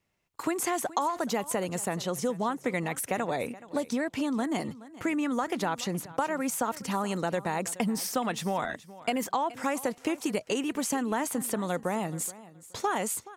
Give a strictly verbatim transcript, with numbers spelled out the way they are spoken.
Quince has all the jet-setting essentials you'll want for your next getaway, like European linen, premium luggage options, buttery soft Italian leather bags, and so much more. And is all priced at fifty to eighty percent less than similar brands. Plus,